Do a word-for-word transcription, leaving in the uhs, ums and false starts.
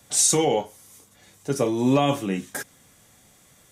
Saw does a lovely